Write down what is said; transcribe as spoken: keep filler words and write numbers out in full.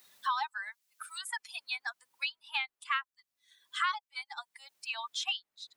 However, the crew's opinion of the green hand captain had been a good deal changed.